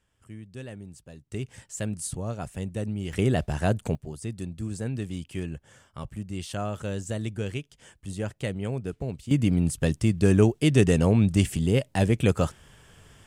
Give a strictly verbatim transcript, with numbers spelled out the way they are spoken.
rue de la municipalité samedi soir afin d'admirer la parade composée d'une douzaine de véhicules. En plus des chars allégoriques, plusieurs camions de pompiers des municipalités de l'Eau et de Denôme défilaient avec le cortège.